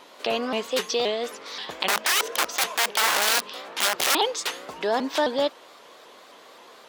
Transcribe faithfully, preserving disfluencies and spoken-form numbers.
kind messages and please keep supporting me. Now friends, don't forget